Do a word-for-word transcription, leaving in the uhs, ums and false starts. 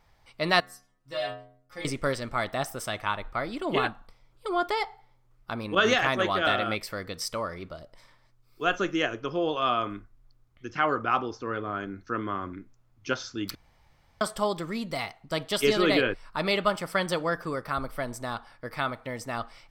And that's the crazy person part. That's the psychotic part. You don't yeah. want you don't want that. I mean, well, you yeah, kind of like, want uh, that. It makes for a good story, but well, that's like the yeah, like the whole um, the Tower of Babel storyline from um, Justice League. I was told to read that like just the it's other really day. Good. I made a bunch of friends at work who are comic friends now or comic nerds now,